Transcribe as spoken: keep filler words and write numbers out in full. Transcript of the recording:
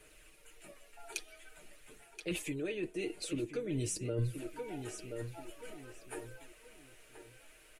Elle fut noyautée sous le communisme.